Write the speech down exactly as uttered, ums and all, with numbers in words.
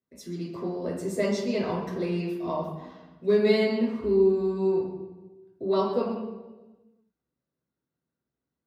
It's really cool. It's essentially an enclave of women who welcome